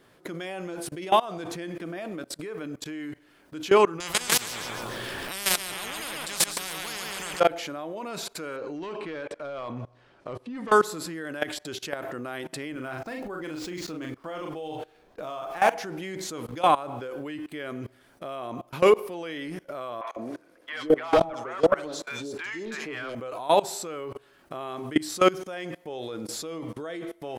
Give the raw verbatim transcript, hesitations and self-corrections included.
commandments beyond the Ten Commandments given to the children of Israel. Just by way of introduction, I want us to look at um, a few verses here in Exodus chapter nineteen, and I think we're going to see some incredible uh, attributes of God that we can um, hopefully um, give God reverence that's due to Him, but also um, be so thankful and so grateful